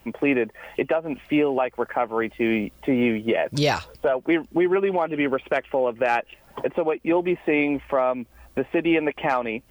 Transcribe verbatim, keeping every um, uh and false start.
completed, it doesn't feel like recovery to to you yet. Yeah. So we we really want to be respectful of that. And so what you'll be seeing from the city and the county